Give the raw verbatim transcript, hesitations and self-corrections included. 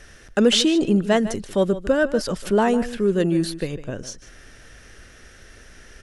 a machine invented for the purpose of flying through the newspapers.